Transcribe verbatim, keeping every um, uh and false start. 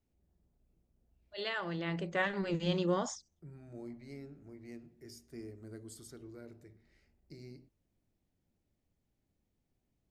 Hola, hola, ¿qué tal? Muy bien, ¿y vos? Muy bien, muy bien. Este, me da gusto saludarte. Y